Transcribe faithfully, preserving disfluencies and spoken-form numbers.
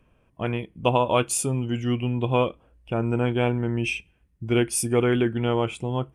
Hani daha açsın, vücudun daha kendine gelmemiş, direkt sigarayla güne başlamak